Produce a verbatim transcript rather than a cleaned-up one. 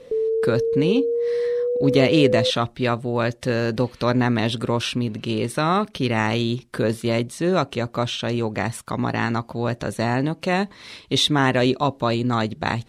kötni. Ugye édesapja volt dr. Nemes Grossschmidt Géza, királyi közjegyző, aki a kassai jogászkamarának volt az elnöke, és Márai apai nagybátyja